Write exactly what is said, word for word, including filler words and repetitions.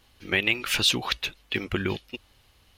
Manning versucht, den Piloten